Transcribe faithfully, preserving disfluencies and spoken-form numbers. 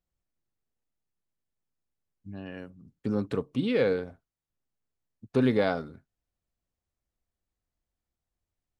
É, filantropia? Tô ligado.